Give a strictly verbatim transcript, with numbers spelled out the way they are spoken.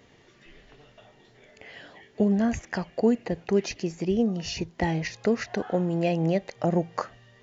у нас какой то точки зрения считаешь то что у меня нет рук